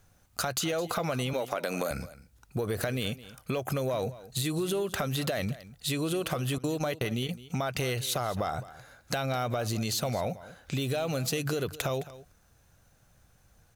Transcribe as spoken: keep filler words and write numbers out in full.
खाथियाव खामानि मावफादोंमोन। बबेखानि लखनौआव जिगुजौ थामजिदाइन जिगुजौ थामजिगु मायथाइनि माथे साहाबा दाङा बाजिनि समाव लीगआ मोनसे गोरोबथाव